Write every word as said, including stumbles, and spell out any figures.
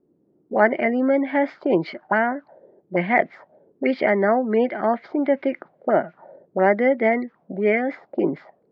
One element has changed are the hats, which are now made of synthetic fur rather than deer skins.